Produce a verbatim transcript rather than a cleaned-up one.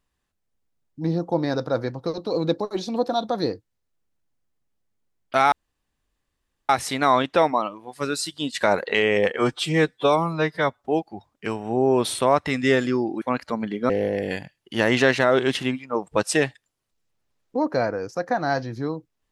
Me recomenda pra ver, porque eu tô- eu- depois disso eu não vou ter nada pra ver. Ah, assim, não. Então, mano, eu vou fazer o seguinte, cara. É, eu te retorno daqui a pouco. Eu vou só atender ali o, o telefone que estão me ligando. É, e aí já já eu te ligo de novo, pode ser? Pô, cara, sacanagem, viu?